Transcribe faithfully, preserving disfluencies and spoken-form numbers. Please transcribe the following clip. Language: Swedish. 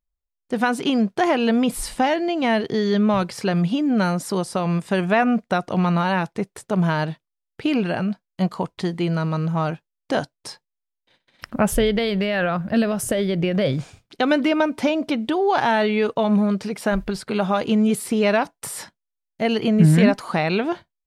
Det fanns inte heller missfärgningar i magslemhinnan så som förväntat om man har ätit de här pillren en kort tid innan man har dött. Vad säger dig det då? Eller vad säger det dig? Ja, men det man tänker då är ju om hon till exempel skulle ha injicerat eller injicerat mm. själv